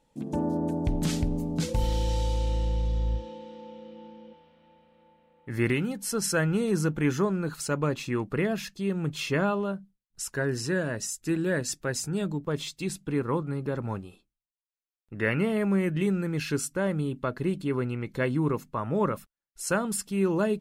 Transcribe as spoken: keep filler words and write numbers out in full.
Вереница саней, запряженных в собачьи упряжки, мчала, скользя, стелясь по снегу почти с природной гармонией. Гоняемые длинными шестами и покрикиваниями каюров-поморов, самские лай